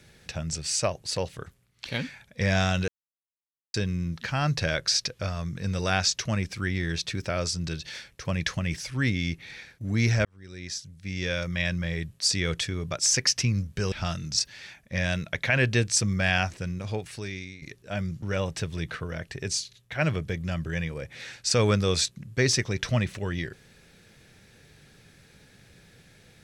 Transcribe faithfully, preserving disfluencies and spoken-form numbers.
tons of sul- sulfur. Okay. And in context, um, in the last twenty-three years, two thousand to twenty twenty-three, we have released via man-made C O two about sixteen billion tons. And I kind of did some math, and hopefully I'm relatively correct. It's kind of a big number anyway. So in those basically twenty-four years,